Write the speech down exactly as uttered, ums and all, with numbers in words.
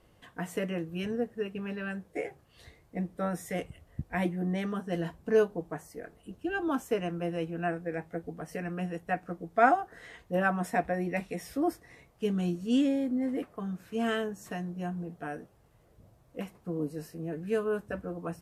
hacer el bien desde que me levanté. Entonces, ayunemos de las preocupaciones. ¿Y qué vamos a hacer en vez de ayunar de las preocupaciones? En vez de estar preocupados, le vamos a pedir a Jesús que me llene de confianza en Dios mi Padre. Es tuyo, Señor. Yo veo esta preocupación.